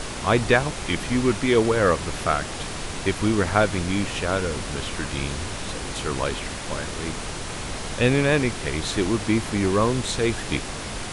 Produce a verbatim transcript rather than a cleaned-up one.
I doubt if you would be aware of the fact if we were having you shadowed, Mister Dean, said Sir Leicester quietly. And in any case, it would be for your own safety.